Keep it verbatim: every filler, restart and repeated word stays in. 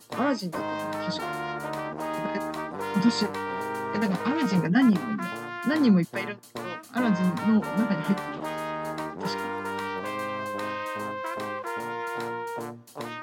アラジンだったの確か。私えだからアラジンが何人もいるんだよ。何人もいっぱいいるんだけど、アラジンの中に入ってる。確か。